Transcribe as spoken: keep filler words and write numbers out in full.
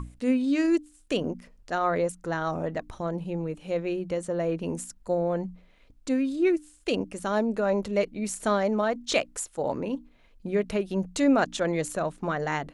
Do you think, Darius glowered upon him with heavy, desolating scorn, do you think as I'm going to let you sign my cheques for me? You're taking too much on yourself, my lad.